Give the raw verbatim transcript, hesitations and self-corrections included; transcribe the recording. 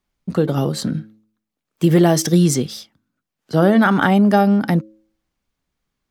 Dunkel draußen. Die Villa ist riesig. Säulen am Eingang, ein